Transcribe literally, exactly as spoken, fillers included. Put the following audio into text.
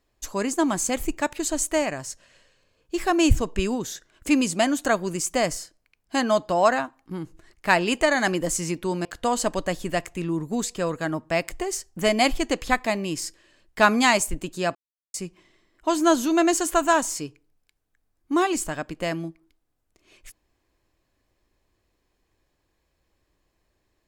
χωρίς να μας έρθει κάποιος αστέρας. Είχαμε ηθοποιούς, φημισμένους τραγουδιστές. Ενώ τώρα, μ, καλύτερα να μην τα συζητούμε. Εκτός από ταχυδακτυλουργούς και οργανοπαίκτες, δεν έρχεται πια κανείς. Καμιά αισθητική απόψη. Ως να ζούμε μέσα στα δάση. Μάλιστα, αγαπητέ μου.